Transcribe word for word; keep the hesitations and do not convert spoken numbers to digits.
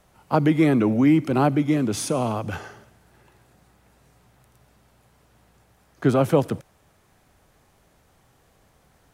I began to weep and I began to sob because I felt the